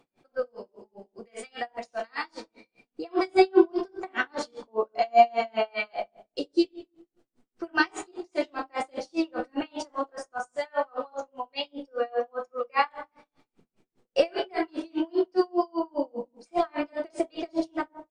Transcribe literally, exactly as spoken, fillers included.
todo o, o desenho da personagem, e é um desenho muito trágico, é, e que, por mais que seja uma peça antiga, obviamente, é uma outra situação, é um outro momento, é um outro lugar, eu ainda me vi muito, sei lá, eu ainda percebi que a gente ainda